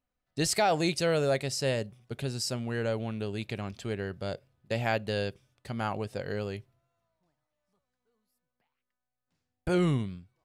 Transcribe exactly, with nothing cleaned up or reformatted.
This got leaked early, like I said, because of some weirdo wanted to leak it on Twitter, but they had to come out with it early. Boom.